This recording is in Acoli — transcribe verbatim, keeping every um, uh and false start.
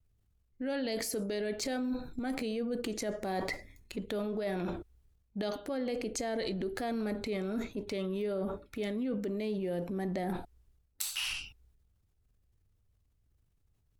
Rolex obedo cam ma kiyubo ki capat ki tong gweno dok polle kicato i dukan matino iteng yo pien yubune yot mada.